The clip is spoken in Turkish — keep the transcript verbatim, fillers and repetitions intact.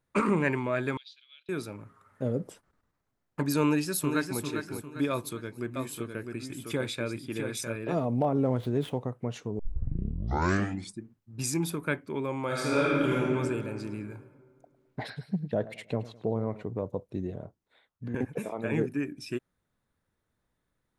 Hani mahalle maçları vardı ya o zaman. Evet. Biz onları işte Onları sokak işte maçı sokakta yapıyorduk. Bir sokakta alt sokakta, sokakla, bir bir alt üst sokakta, sokakta, bir işte üst iki sokakta, işte iki aşağıdakiyle aşağıda. vesaire. Ha, mahalle maçı değil, sokak maçı olur. Yani işte bizim sokakta olan maçlar inanılmaz eğlenceliydi. Ya küçükken futbol oynamak çok daha tatlıydı ya. Büyüyünce hani bir Kanka de bir de şey